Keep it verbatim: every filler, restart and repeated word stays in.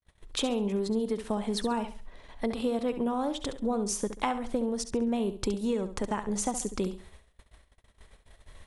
Change was needed for his wife, and he had acknowledged at once that everything must be made to yield to that necessity.